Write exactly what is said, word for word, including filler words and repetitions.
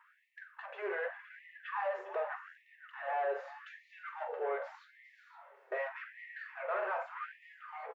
computer has low, has two ports, and not has